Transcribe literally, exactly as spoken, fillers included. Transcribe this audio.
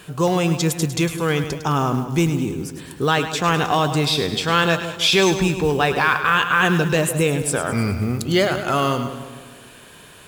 going just to different um, venues, like trying to audition, trying to show people like I, I, I'm the best dancer. Mm-hmm. Yeah. Um,